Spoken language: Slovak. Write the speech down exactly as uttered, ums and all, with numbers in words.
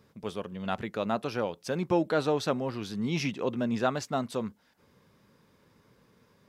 Upozorňujem napríklad na to, že o ceny poukazov sa môžu znížiť odmeny zamestnancom.